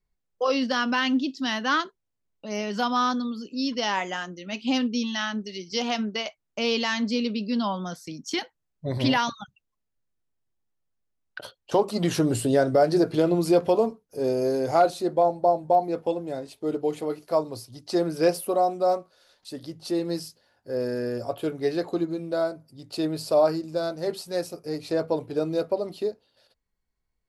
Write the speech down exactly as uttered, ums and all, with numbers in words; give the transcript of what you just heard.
O yüzden ben gitmeden e, zamanımızı iyi değerlendirmek, hem dinlendirici hem de eğlenceli bir gün olması için Hı hı. planladım. Çok iyi düşünmüşsün. Yani bence de planımızı yapalım. Ee, her şeyi bam bam bam yapalım yani. Hiç böyle boşa vakit kalmasın. Gideceğimiz restorandan, işte gideceğimiz e, atıyorum gece kulübünden, gideceğimiz sahilden hepsine hesa- e, şey yapalım, planını yapalım ki